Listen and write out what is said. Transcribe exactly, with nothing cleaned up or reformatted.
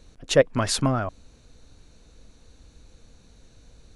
I checked my smile.